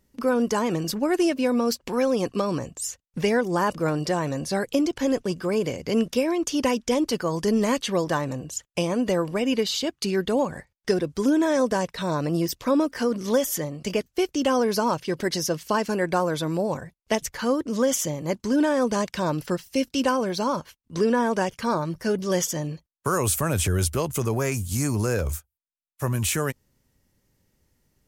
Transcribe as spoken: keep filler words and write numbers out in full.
Lab-grown diamonds worthy of your most brilliant moments. Their lab-grown diamonds are independently graded and guaranteed identical to natural diamonds, and they're ready to ship to your door. Go to Blue Nile dot com and use promo code LISTEN to get fifty dollars off your purchase of five hundred dollars or more. That's code LISTEN at Blue Nile dot com for fifty dollars off. Blue Nile dot com, code LISTEN. Burrow's furniture is built for the way you live. From ensuring...